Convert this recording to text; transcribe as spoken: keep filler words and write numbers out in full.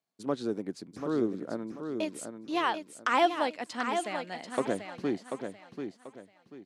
As much as I think it's improved, and improved, it's, and yeah, it's, I have yeah, like a ton to say on this. Okay, please. Okay, please. Okay, please.